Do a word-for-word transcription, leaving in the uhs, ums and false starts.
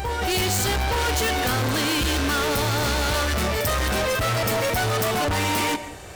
І шепоче калина.